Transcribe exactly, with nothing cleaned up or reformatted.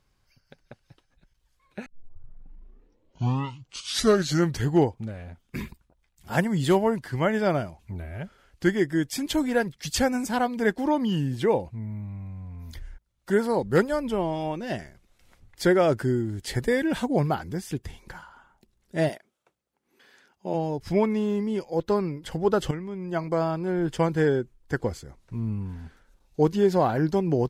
친하게 지내면 되고. 네. 아니면 잊어버리면 그만이잖아요. 네. 되게 그 친척이란 귀찮은 사람들의 꾸러미죠. 음. 그래서 몇 년 전에 제가 그 제대를 하고 얼마 안 됐을 때인가. 예. 어, 부모님이 어떤 저보다 젊은 양반을 저한테 데리고 왔어요. 음. 어디에서 알던 뭐